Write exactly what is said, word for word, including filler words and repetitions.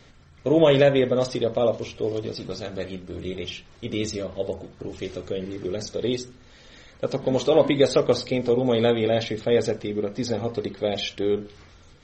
A római levélben azt írja Pál apostol, hogy az igaz ember hitből él, és idézi a Habakuk próféta könyvéből ezt a részt. Tehát akkor most alapige szakaszként a római levél első fejezetéből, a tizenhatodik verstől